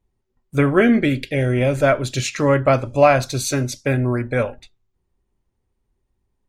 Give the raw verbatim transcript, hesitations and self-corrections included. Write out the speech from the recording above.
The Ruimbeek area that was destroyed by the blast has since been rebuilt.